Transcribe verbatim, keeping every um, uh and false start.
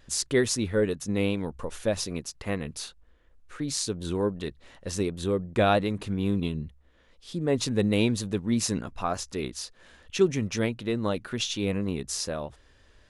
scarcely heard its name or professing its tenets. Priests absorbed it as they absorbed God in communion. He mentioned the names of the recent apostates. Children drank it in like Christianity itself.